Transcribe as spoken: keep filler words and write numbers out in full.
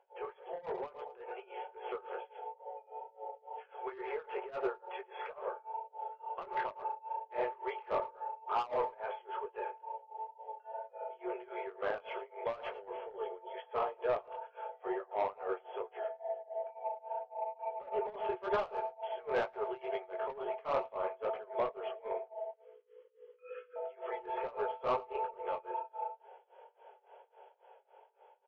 to explore what's beneath the surface. We're here together to discover, uncover, and recover our masters within. You knew your mastery much more fully when you signed up for your on-Earth sojourn. But you mostly forgot it soon after leaving the cozy confines of your mother's womb. You rediscovered some inkling of it